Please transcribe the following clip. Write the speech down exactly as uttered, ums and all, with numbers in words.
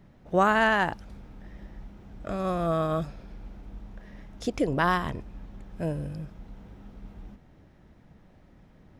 ว่าเออคิดถึงบ้านเออ